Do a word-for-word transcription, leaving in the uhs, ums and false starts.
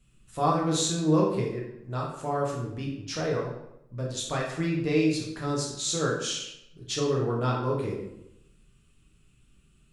Father was soon located, not far from the beaten trail, but despite three days of constant search, the children were not located.